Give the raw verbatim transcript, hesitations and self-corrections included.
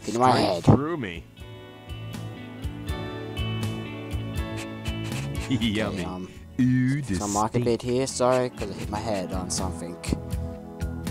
in my head. Through me. Yummy. Okay, um, Ooh, so mark a bit here. Sorry, because I hit my head on something.